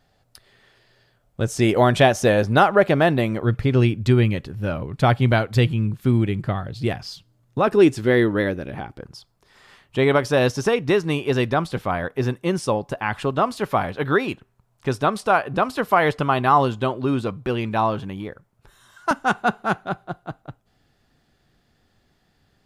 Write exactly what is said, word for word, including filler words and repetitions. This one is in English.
Let's see. Orange Chat says, not recommending repeatedly doing it, though. Talking about taking food in cars. Yes. Luckily, it's very rare that it happens. Jacob Buck says, to say Disney is a dumpster fire is an insult to actual dumpster fires. Agreed. Because dumpster, dumpster fires, to my knowledge, don't lose a billion dollars in a year.